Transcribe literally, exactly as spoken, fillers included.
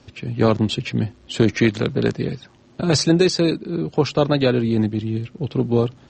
yardımçı kimi söyküydülər, belə deyək. Əslində isə xoşlarına gəlir yeni bir yer, oturublar.